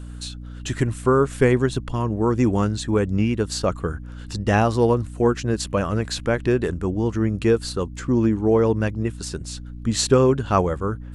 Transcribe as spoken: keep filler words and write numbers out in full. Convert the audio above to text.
to confer favors upon worthy ones who had need of succor, to dazzle unfortunates by unexpected and bewildering gifts of truly royal magnificence, bestowed, however,